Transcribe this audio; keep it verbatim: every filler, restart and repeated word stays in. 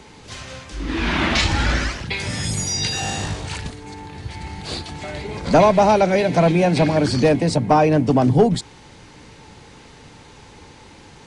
Nababahala ngayon ang karamihan sa mga residente sa bayan ng Dumanhog